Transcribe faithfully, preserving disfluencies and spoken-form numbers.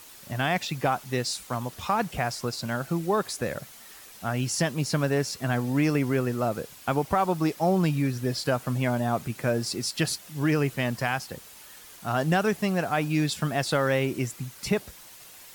And I actually got this from a podcast listener who works there. Uh, he sent me some of this, and I really, really love it. I will probably only use this stuff from here on out because it's just really fantastic. Uh, another thing that I use from S R A is the tip